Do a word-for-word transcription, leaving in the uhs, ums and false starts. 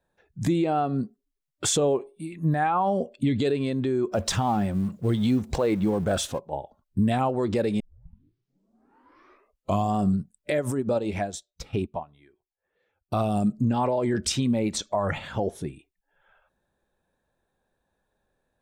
The um, so now you're getting into a time where you've played your best football. Now we're getting in, um, everybody has tape on you. Um, not all your teammates are healthy.